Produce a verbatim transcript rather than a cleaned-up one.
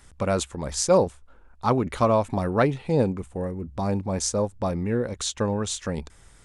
But as for myself, I would cut off my right hand before I would bind myself by mere external restraint.